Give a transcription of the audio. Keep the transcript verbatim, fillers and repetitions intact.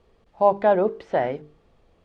hakar upp sig